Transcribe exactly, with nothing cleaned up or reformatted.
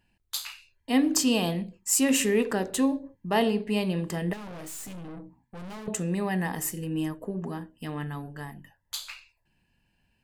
M T N sio shirika tu bali pia ni mtandao wa simu unaotumiwa na asilimia kubwa ya Wana-Uganda.